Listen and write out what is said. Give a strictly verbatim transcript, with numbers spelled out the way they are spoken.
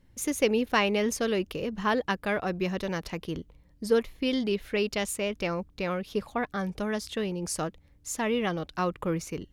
পিছে ছেমিফাইনেলছলৈকে ভাল আকাৰ অব্যাহত নাথাকিল, য'ত ফিল ডিফ্ৰেইটাছে তেওঁক তেওঁৰ শেষৰ আন্তঃৰাষ্ট্ৰীয় ইনিংছত চাৰি ৰানত আউট কৰিছিল।